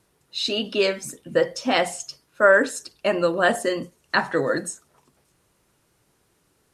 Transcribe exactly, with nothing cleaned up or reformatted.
She gives the test first and the lesson afterwards.